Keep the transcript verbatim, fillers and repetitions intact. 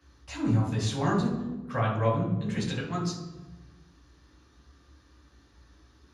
"Tell me of this, Warrenton," cried Robin, interested at once.